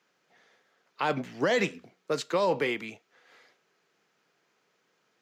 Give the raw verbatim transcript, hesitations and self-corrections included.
I'm ready. Let's go, baby.